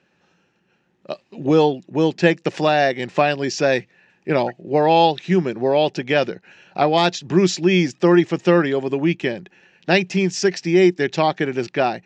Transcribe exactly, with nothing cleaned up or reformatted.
uh, will will take the flag and finally say, you know, we're all human. We're all together. I watched Bruce Lee's thirty for thirty over the weekend. nineteen sixty-eight, they're talking to this guy.